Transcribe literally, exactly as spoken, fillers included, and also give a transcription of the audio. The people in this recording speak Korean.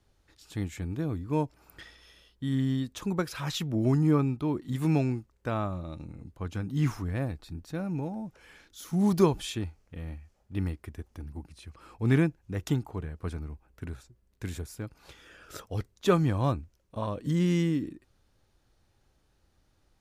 신청해 주셨는데요. 이거 이 천구백사십오 년도 이브몽땅 버전 이후에 진짜 뭐 수도 없이 예, 리메이크 됐던 곡이죠. 오늘은 넷킹콜의 버전으로 들으, 들으셨어요. 어쩌면 어, 이